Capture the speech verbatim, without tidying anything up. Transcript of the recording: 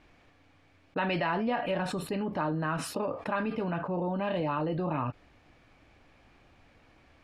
La medaglia era sostenuta al nastro tramite una corona reale dorata.